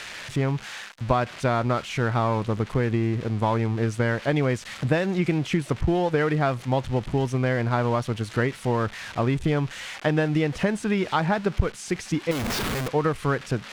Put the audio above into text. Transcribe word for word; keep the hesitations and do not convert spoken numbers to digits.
lithium, but uh, I'm not sure how the liquidity and volume is there. Anyways, then you can choose the pool. They already have multiple pools in there in HiveOS, which is great for a lithium. And then the intensity, I had to put sixty-eight in order for it to